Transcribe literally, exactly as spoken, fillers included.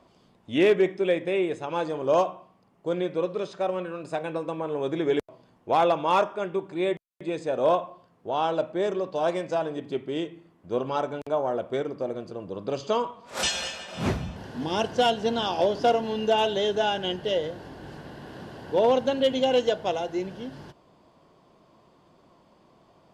ఏ వ్యక్తులైతే ఈ సమాజంలో కొన్ని దురదృష్టకరమైనటువంటి సంఘటనలతో మనల్ని వదిలి వెళ్ళి వాళ్ళ మార్క్ అంటూ క్రియేట్ చేశారో వాళ్ళ పేర్లు తొలగించాలని చెప్పి చెప్పి దుర్మార్గంగా వాళ్ళ పేర్లు తొలగించడం దురదృష్టం. మార్చాల్సిన అవసరం ఉందా లేదా అని అంటే గోవర్ధన్ రెడ్డి గారే చెప్పాలా దీనికి?